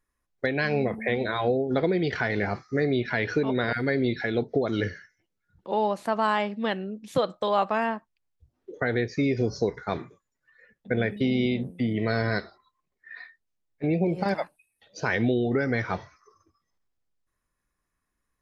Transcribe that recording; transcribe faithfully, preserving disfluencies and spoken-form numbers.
ไปนั่งแบบแฮงเอาท์แล้วก็ไม่มีใครเลยครับไม่มีใครขึ้นมาโอ้ไม่มีใครรบกวนเลย โอ้สบายเหมือนส่วนตัวมาก privacy สุดๆครับอืเป็นอะไรที่มดีมากอันนี้คุณดีค่ะฝ้ายแบบสายมูด้วยไหมครับ